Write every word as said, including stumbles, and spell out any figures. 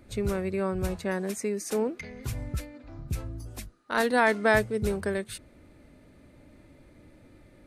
watching my video on my channel. See you soon. I'll write back with new collection.